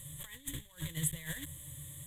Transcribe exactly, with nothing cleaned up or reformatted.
friend Morgan is there.